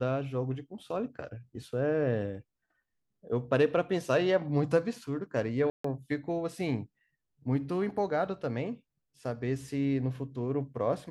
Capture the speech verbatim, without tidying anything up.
da jogo de console, cara. Isso é. Eu parei pra pensar e é muito absurdo, cara. E eu fico, assim, muito empolgado também, saber se no futuro próximo